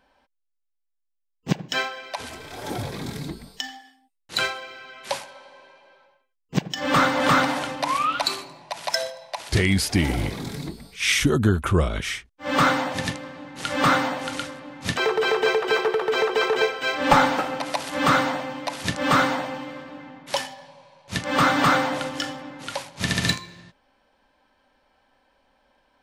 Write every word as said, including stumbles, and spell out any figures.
Tasty Sugar Crush.